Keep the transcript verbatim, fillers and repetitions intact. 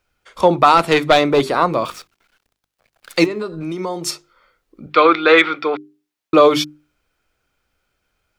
gewoon baat heeft bij een beetje aandacht. Ik denk dat niemand doodlevend of loos